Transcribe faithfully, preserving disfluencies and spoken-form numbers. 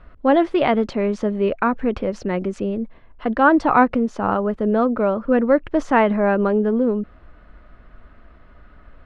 One of the editors of the Operatives magazine had gone to Arkansas with a mill girl who had worked beside her among the loom.